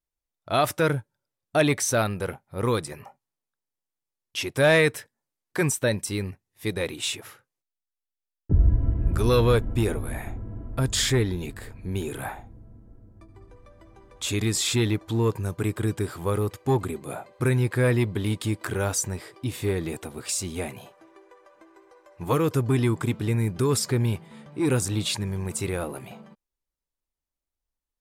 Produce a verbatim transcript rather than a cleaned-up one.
Автор Александр Родин. Читает Константин Федорищев. Глава первая. Отшельник мира. Через щели плотно прикрытых ворот погреба проникали блики красных и фиолетовых сияний. Ворота были укреплены досками и различными материалами.